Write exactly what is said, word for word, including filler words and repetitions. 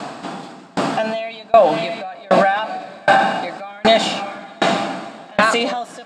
And there you go. You've got your wrap, your garnish, and see how simple.